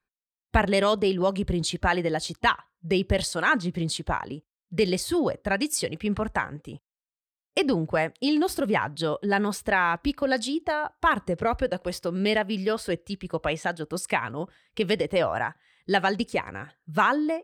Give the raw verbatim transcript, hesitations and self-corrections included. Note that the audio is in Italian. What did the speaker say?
Parlerò dei luoghi principali della città, dei personaggi principali, delle sue tradizioni più importanti. E dunque, il nostro viaggio, la nostra piccola gita, parte proprio da questo meraviglioso e tipico paesaggio toscano che vedete ora, la Val di Chiana, valle